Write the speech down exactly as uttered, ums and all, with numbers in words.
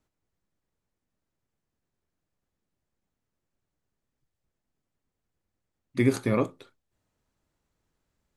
تيجي اختيارات.